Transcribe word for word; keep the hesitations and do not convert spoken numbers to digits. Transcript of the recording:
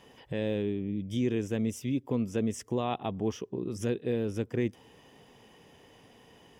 е, діри замість вікон, замість скла, або ж за, е, закрити